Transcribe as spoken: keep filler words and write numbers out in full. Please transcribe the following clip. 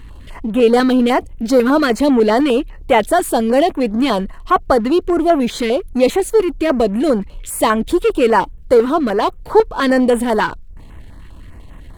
गेल्या महिन्यात जेव्हा माझ्या मुलाने त्याचा संगणक विज्ञान हा पदवीपूर्व विषय यशस्वीरित्या बदलून सांख्यिकी केला तेव्हा मला खूप आनंद झाला.